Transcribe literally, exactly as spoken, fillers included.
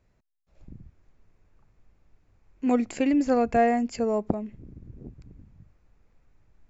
мультфильм золотая антилопа